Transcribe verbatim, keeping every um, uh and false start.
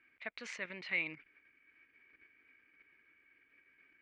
Chapter seventeen.